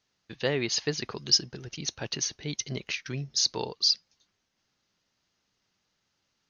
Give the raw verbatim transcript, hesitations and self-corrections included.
People with various physical disabilities participate in extreme sports.